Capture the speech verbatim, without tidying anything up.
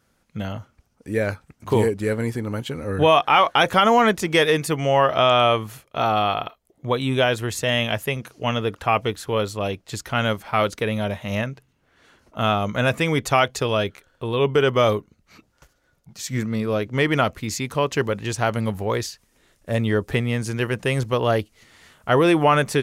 No. Yeah. Cool. Do you, do you have anything to mention? Or well, I I kind of wanted to get into more of uh, what you guys were saying. I think one of the topics was like just kind of how it's getting out of hand, um, and I think we talked to like a little bit about, excuse me, like maybe not P C culture, but just having a voice and your opinions and different things. But like, I really wanted to